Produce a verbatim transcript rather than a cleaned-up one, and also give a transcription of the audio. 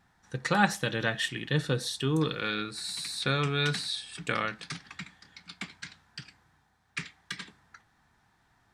The class that it actually refers to is service dot